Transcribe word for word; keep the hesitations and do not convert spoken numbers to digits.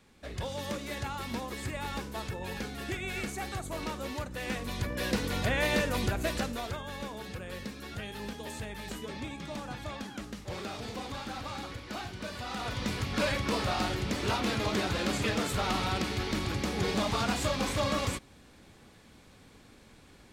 Hoy el amor se apagó y se ha transformado en muerte. El hombre acechando al hombre, el mundo se vistió en mi corazón. Por la uva mala va a empezar. Recordar la memoria de los que no están. Uva mala somos todos.